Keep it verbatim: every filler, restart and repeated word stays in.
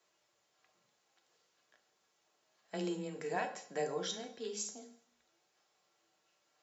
ленинград дорожная песня